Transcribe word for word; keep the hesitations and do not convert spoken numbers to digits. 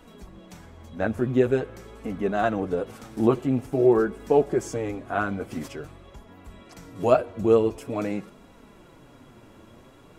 Then forgive it and get on with it, looking forward, focusing on the future. What will twenty